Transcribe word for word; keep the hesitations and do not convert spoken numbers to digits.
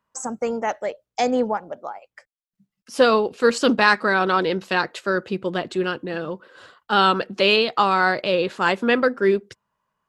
something that like anyone would like. So for some background on IMFACT for people that do not know, um, they are a five-member group